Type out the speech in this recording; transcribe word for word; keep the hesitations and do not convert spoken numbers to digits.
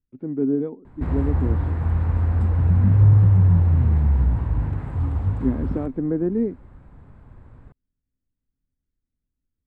Bütün bedeli İK'ye koyuyorsun. Yani saatin bedeli